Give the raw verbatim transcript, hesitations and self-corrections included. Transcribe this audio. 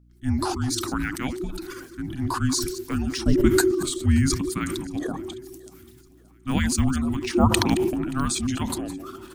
increased cardiac output, and increased inotropic squeeze effect of the heart. Now, like I said, we're going to have a chart up on interesting g dot com